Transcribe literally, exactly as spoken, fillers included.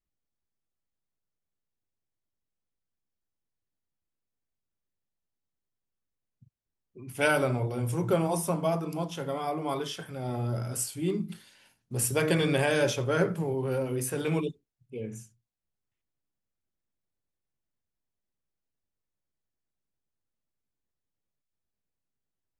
فعلا والله المفروض كانوا اصلا بعد الماتش يا جماعه قالوا معلش احنا اسفين، بس ده كان النهايه يا شباب ويسلموا للجائزة.